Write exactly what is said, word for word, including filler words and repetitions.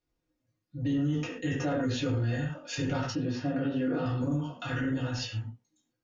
Bénique-Étable-sur-Mer fait partie de Saint-Brieuc-Armor Agglomération.